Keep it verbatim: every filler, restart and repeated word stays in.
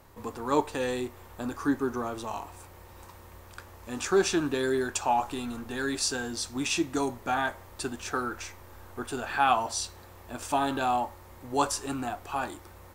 but they're okay, and the creeper drives off. And Trish and Derry are talking, and Derry says, we should go back to the church, or to the house, and find out what's in that pipe.